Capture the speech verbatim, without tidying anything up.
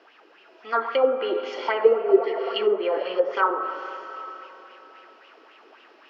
Nothing beats having good Cumbia in the summer.